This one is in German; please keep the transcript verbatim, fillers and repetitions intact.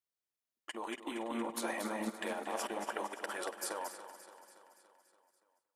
Chloridionen zur Hemmung der Natriumchlorid-Resorption.